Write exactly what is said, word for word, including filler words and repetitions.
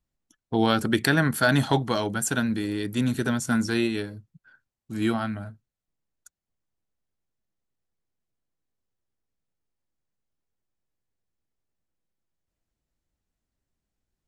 هو طب بيتكلم في انهي حقبة، او مثلا بيديني كده مثلا زي فيو عنه؟